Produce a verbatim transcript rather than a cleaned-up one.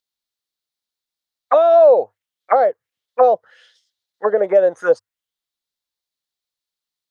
Oh! Alright. Well, we're gonna get into this